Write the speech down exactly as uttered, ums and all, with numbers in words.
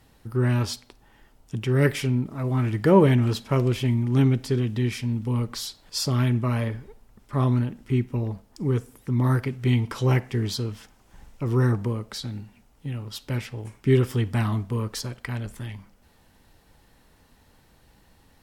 grasped the direction I wanted to go in was publishing limited edition books signed by prominent people, with the market being collectors of, of rare books and, you know, special, beautifully bound books, that kind of thing.